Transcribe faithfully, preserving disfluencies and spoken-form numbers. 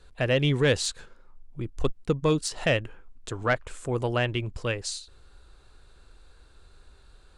At any risk, we put the boat's head direct for the landing place.